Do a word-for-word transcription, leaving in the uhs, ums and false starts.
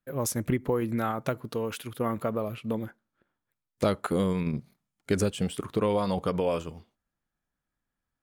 vlastne pripojiť na takúto štruktúrovanú kabeláž v dome? Tak keď začnem štruktúrovanou kabelážou.